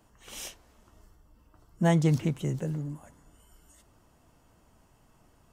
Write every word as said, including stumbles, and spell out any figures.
nineteen fifties balloon march.